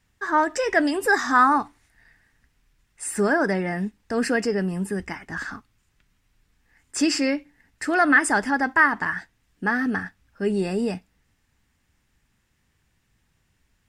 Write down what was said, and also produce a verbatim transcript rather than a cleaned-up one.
好，这个名字好。所有的人都说这个名字改得好。其实，除了马小跳的爸爸妈妈和爷爷，